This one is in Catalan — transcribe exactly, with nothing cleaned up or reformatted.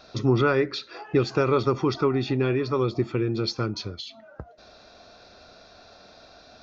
els mosaics i els terres de fusta originaris de les diferents estances.